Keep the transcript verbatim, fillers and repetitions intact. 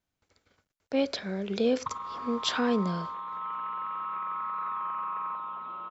Peter lived in China.